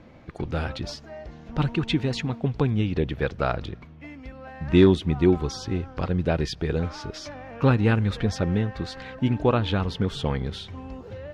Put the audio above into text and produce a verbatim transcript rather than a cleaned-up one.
dificuldades para que eu tivesse uma companheira de verdade. Deus me deu você para me dar esperanças, clarear meus pensamentos e encorajar os meus sonhos.